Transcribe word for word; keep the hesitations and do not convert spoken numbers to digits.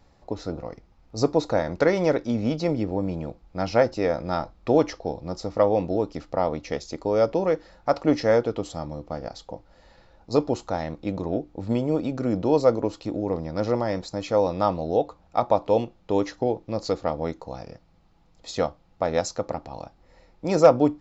с игрой. Запускаем трейнер и видим его меню. Нажатие на точку на цифровом блоке в правой части клавиатуры отключают эту самую повязку. Запускаем игру. В меню игры до загрузки уровня нажимаем сначала на Numlock, а потом точку на цифровой клаве. Все, повязка пропала. Не забудьте